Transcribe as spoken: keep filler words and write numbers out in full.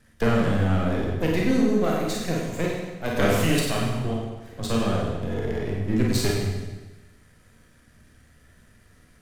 Der er, øh, men det lyder jo bare ikke så katastrofalt. Der er fire strandkor, og så er der øh, en lille besætning.